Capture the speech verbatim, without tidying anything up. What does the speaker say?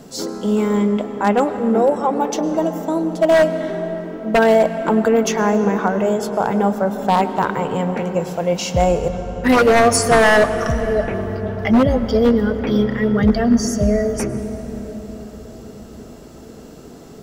And I don't know how much I'm gonna film today, but I'm gonna try my hardest. But I know for a fact that I am gonna get footage today. Alright guys, so I ended up getting up and I went downstairs.